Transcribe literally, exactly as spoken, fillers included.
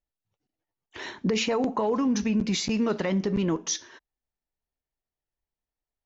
Deixeu-ho coure uns vint-i-cinc o trenta minuts.